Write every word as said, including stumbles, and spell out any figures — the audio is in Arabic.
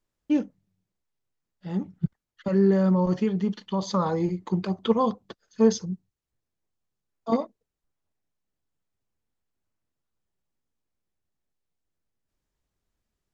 فاهم؟ فالمواتير دي بتتوصل عليه كونتاكتورات اساسا. اه.